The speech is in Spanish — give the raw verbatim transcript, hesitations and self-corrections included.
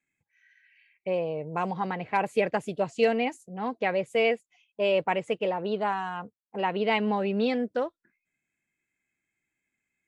eh, vamos a manejar ciertas situaciones, ¿no? Que a veces eh, parece que la vida, la vida en movimiento